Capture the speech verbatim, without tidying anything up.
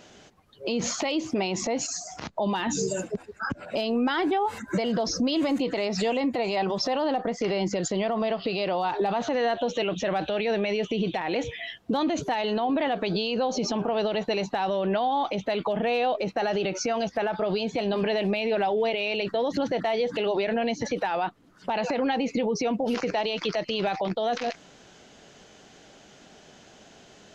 y seis meses o más. En mayo del dos mil veintitrés, yo le entregué al vocero de la presidencia, el señor Homero Figueroa, la base de datos del Observatorio de Medios Digitales, donde está el nombre, el apellido, si son proveedores del Estado o no, está el correo, está la dirección, está la provincia, el nombre del medio, la U R L y todos los detalles que el gobierno necesitaba para hacer una distribución publicitaria equitativa con todas las